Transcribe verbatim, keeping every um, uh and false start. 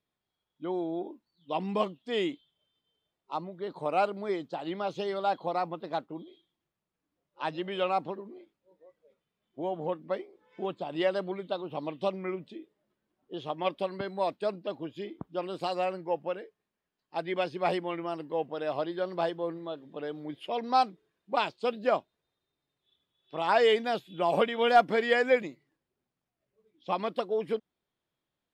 जो दमभक्ति आमुके खरार मुझे चारि मास गला खरा मत काटुनी आज भी जना पड़ुनी पुओ भोट पाई पुओ चारिआडे बुली ताको समर्थन मिलूची ये समर्थन में मु अत्यंत खुशी जनसाधारण उपरे आदिवासी भाई भौणी मान हरिजन भाई भौणी मुसलमान वो आश्चर्य प्राय एना लहड़ी भाया फेरी आइले समस्त कौन